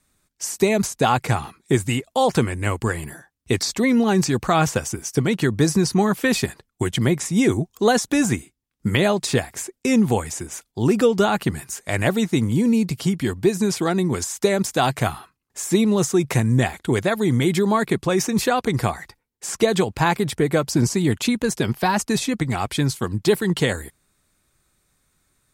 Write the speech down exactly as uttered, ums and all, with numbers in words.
Stamps dot com is the ultimate no-brainer. It streamlines your processes to make your business more efficient, which makes you less busy. Mail checks, invoices, legal documents, and everything you need to keep your business running with Stamps dot com. Seamlessly connect with every major marketplace and shopping cart. Schedule package pickups and see your cheapest and fastest shipping options from different carriers.